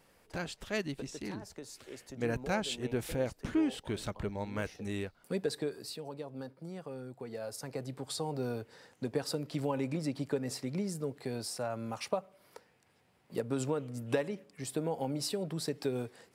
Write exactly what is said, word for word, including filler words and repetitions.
tâche très difficile. Mais la tâche est de faire plus que simplement maintenir. Oui, parce que si on regarde maintenir, euh, quoi, il y a cinq à dix pour cent de, de personnes qui vont à l'église et qui connaissent l'église, donc euh, ça ne marche pas. Il y a besoin d'aller justement en mission, d'où cette,